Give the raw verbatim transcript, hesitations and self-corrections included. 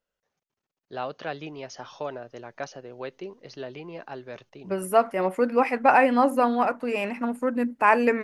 La otra línea sajona de la casa de Wettin es la línea Albertina. بالظبط، يعني المفروض الواحد بقى ينظم وقته. يعني احنا المفروض نتعلم